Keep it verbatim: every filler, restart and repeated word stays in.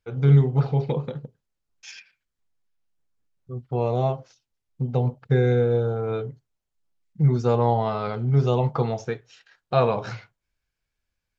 de nouveau. Voilà. Donc, euh, nous allons, euh, nous allons commencer. Alors,